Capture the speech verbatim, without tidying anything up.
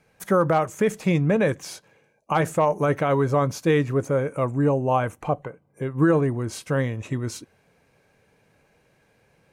After about fifteen minutes, I felt like I was on stage with a, a real live puppet. It really was strange. He was